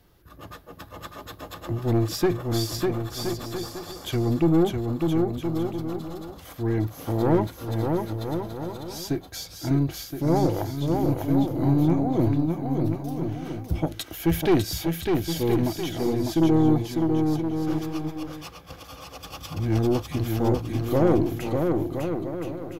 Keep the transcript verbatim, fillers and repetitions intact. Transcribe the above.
six, six, six, two and double, two and double, three and four, four, six and four. Hot fifties, fifties. So match our symbol, symbol. We are looking for gold, gold, gold.